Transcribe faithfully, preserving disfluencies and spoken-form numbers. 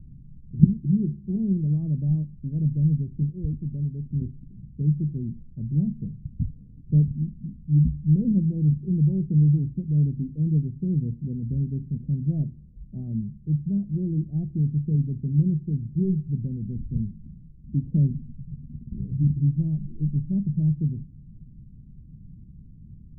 he, he explained a lot about what a benediction is. A benediction is basically a blessing. But you, you may have noticed in the bulletin there's a little footnote at the end of the service when the benediction comes up. Um, it's not really accurate to say that the minister gives the benediction because he, he's not, it's not the pastor that's